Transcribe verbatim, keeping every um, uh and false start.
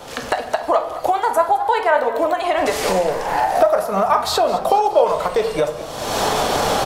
いったいったほらこんな雑魚っぽいキャラでもこんなに減るんですよ。だからそのアクションの攻防の駆け引きが